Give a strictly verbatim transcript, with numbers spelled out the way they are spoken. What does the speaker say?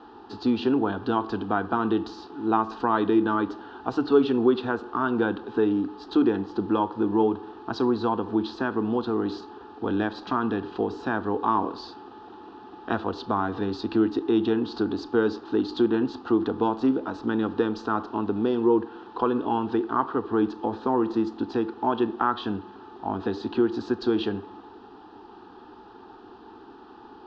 institution were abducted by bandits last Friday night, a situation which has angered the students to block the road, as a result of which several motorists were left stranded for several hours. Efforts by the security agents to disperse the students proved abortive, as many of them sat on the main road, calling on the appropriate authorities to take urgent action on the security situation.